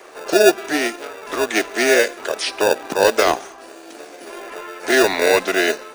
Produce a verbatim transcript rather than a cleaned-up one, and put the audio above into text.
Kupi, drugi pije, kad što proda. Piju mudri,